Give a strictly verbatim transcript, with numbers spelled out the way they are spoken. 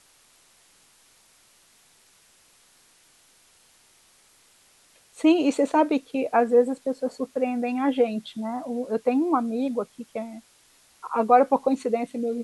Sim, e você sabe que às vezes as pessoas surpreendem a gente, né. O eu tenho um amigo aqui que é agora por coincidência meu